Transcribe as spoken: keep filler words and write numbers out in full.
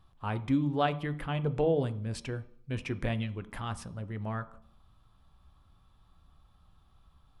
"I do like your kind of bowling, mister," Mister Benyon would constantly remark.